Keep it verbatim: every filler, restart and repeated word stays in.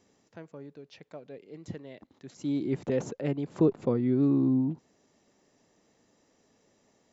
Time for you to check out the internet to see if there's any food for you.